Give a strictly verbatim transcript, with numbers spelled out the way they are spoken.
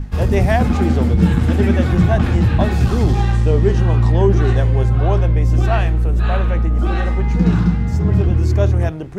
that they have trees over there. And that does not undo the original enclosure that was more than Beis Hasayim. So in spite of the fact that you put it up with trees, similar to the discussion we had in the